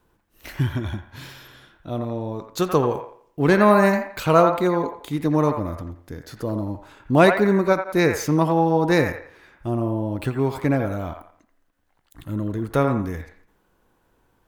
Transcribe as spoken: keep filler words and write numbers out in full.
あのちょっと俺のねカラオケを聞いてもらおうかなと思って、ちょっとあのマイクに向かってスマホであの曲をかけながらあの俺歌うんで、